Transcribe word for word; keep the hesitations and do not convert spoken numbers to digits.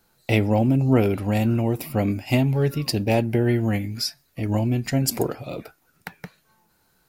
A Roman road ran north from Hamworthy to Badbury Rings, a Roman transport hub.